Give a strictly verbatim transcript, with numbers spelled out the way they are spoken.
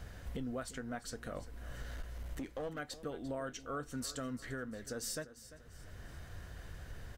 in western Mexico. The Olmecs built large earth and stone pyramids as set